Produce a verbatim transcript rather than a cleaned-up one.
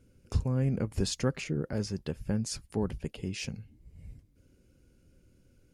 Decline of the structure as a defense fortification.